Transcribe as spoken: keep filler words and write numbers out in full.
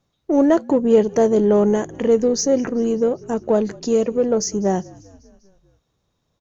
Una cubierta de lona reduce el ruido a cualquier velocidad.